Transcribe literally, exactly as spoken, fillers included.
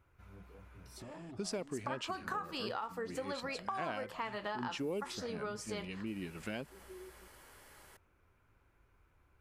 This apprehension Sparklet Coffee offers delivery all over Canada of freshly roasted in the immediate event